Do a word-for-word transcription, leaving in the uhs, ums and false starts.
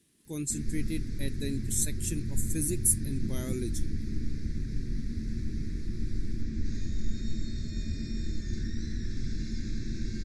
concentrated at the intersection of physics and biology.